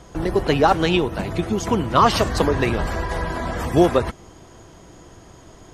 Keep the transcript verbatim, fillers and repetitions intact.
को तैयार नहीं होता है क्योंकि उसको ना शब्द समझ नहीं आता। वो